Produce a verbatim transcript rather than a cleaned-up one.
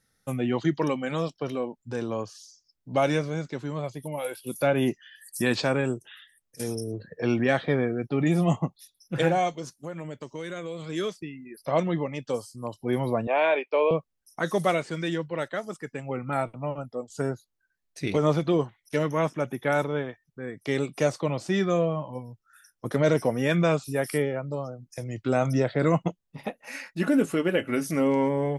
donde yo fui por lo menos, pues lo de los varias veces que fuimos así como a disfrutar y, y a echar el, el, el viaje de, de turismo, era pues bueno, me tocó ir a dos ríos y estaban muy bonitos, nos pudimos bañar y todo, a comparación de yo por acá, pues que tengo el mar, ¿no? Entonces, sí. Pues no sé tú, ¿qué me puedas platicar de, de qué, qué has conocido o, o qué me recomiendas ya que ando en, en mi plan viajero? Yo cuando fui a Veracruz no,